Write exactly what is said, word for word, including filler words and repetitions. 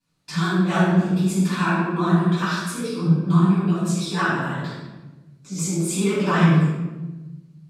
Tan werden in diesen Tagen neunundachtzig und neunundneunzig Jahre alt. Sie sind sehr klein.